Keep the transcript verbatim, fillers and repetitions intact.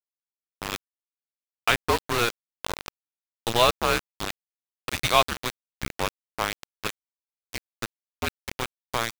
I felt that a lot of times the authors would do what trying to like trying